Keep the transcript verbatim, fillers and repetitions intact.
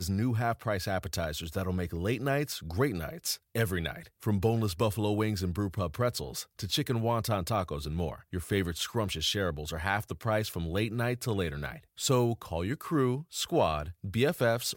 new half-price appetizers that'll make late nights great nights every night. From boneless buffalo wings and brewpub pretzels to chicken wonton tacos and more, your favorite scrumptious shareables are half the price from late night to later night. So call your crew, squad, B F Fs,